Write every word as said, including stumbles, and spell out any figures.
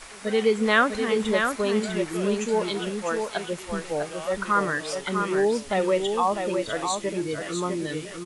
But it is now time to explain to you the mutual intercourse of this people with their commerce and the rules by which all things are distributed among them.